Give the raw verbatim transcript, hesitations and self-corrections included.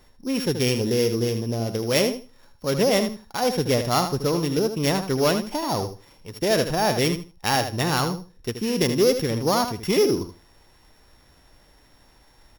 We shall gain a little in another way, for then I shall get off with only looking after one cow, instead of having, as now, to feed and litter and water too."